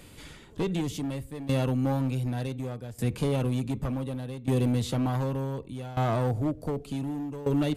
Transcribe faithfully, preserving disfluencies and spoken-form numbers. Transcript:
Radio Shima F M ya Rumonge na Radio Agaseke ya Ruyigi pamoja na Radio Remesha Mahoro ya huko Kirundo na